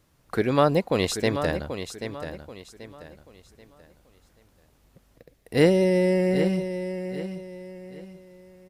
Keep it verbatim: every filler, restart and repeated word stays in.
車猫にしてみたいな。えー